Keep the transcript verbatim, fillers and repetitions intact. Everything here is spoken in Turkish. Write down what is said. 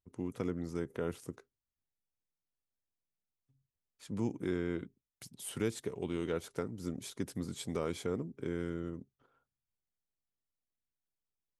bu talebinize karşılık. Şimdi bu e, bir süreç ge- oluyor gerçekten bizim şirketimiz için de Ayşe Hanım. E,